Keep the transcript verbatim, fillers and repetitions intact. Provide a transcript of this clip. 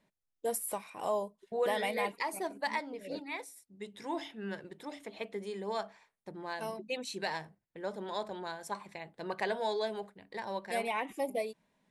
ده الصح، اه. لا، مع ان على فكره وللاسف بقى ان في ناس بتروح م- بتروح في الحته دي اللي هو طب ما اه، بتمشي بقى اللي هو طب ما اه طب ما صح فعلا، طب ما كلامه والله مقنع، لا هو كلامه. يعني عارفه زي